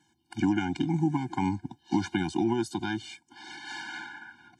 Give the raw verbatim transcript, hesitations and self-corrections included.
Julian Gegenhuber, komme ursprünglich aus Oberösterreich.